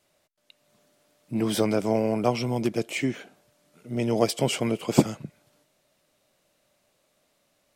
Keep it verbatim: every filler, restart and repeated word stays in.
Nous en avons largement débattu, mais nous restons sur notre faim.